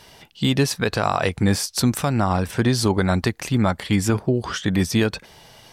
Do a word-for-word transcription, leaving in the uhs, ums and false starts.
jedes Wetterereignis zum Fanal für die sogenannte Klimakrise hochstilisiert